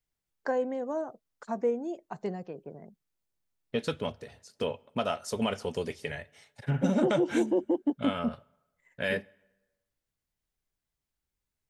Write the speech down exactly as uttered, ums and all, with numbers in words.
回目は壁に当てなきゃいけない。いや、ちょっと待って。ちょっと、まだそこまで相当できてない。うん。え